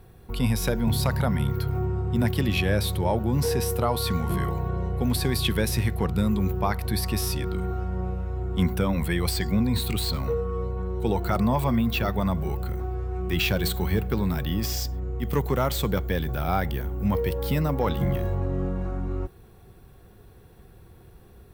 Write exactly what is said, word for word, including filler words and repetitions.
quem recebe um sacramento, e naquele gesto algo ancestral se moveu, como se eu estivesse recordando um pacto esquecido. Então veio a segunda instrução: colocar novamente água na boca, deixar escorrer pelo nariz e procurar sob a pele da águia uma pequena bolinha.